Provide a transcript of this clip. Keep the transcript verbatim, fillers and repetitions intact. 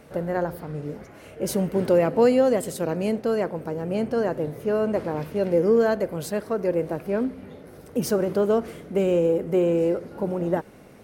Atender a las familias. Es un punto de apoyo, de asesoramiento, de acompañamiento, de atención, de aclaración de dudas, de consejos, de orientación y sobre todo de, de comunidad.